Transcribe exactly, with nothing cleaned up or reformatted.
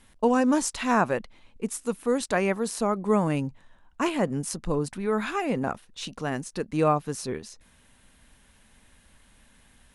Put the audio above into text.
Oh, I must have it. It's the first I ever saw growing. I hadn't supposed we were high enough. She glanced at the officers.